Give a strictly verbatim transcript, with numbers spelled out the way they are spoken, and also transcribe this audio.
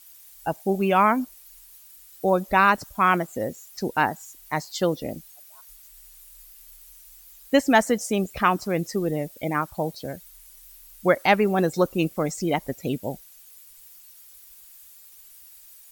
of who we are or God's promises to us as children. This message seems counterintuitive in our culture, where everyone is looking for a seat at the table.